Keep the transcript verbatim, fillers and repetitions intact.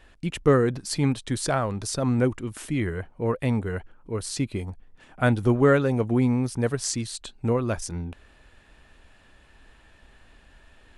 Each bird seemed to sound some note of fear, or anger, or seeking, and the whirling of wings never ceased nor lessened.